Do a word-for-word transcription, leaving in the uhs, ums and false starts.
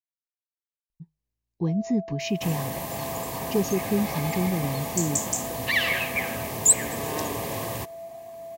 文字不是这样的，这些天堂中的文字